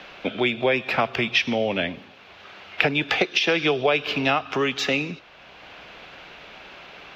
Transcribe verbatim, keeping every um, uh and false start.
We wake up each morning. Can you picture your waking up routine?